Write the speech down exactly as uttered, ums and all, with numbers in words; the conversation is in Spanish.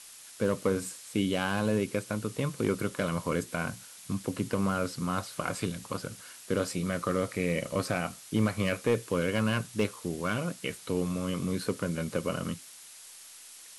Pero pues si ya le dedicas tanto tiempo, yo creo que a lo mejor está un poquito más, más fácil la cosa. Pero sí me acuerdo que, o sea, imaginarte poder ganar de jugar estuvo muy, muy sorprendente para mí.